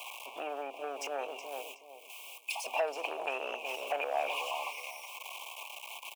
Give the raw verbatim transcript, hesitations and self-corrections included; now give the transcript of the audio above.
You read me to me. Supposedly me, anyway.